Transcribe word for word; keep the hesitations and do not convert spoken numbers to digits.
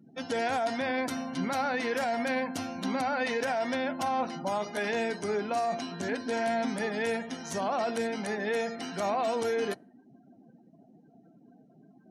Deme meyreme meyreme ah bakı bula deme zalimi gavri